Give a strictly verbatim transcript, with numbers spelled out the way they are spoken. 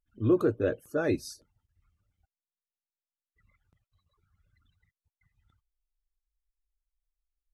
Look at that face.